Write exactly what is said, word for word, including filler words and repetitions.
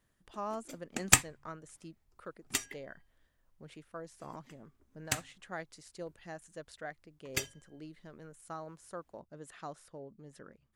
Pause of an instant on the steep, crooked stair when she first saw him, but now she tried to steal past his abstracted gaze and to leave him in the solemn circle of his household misery.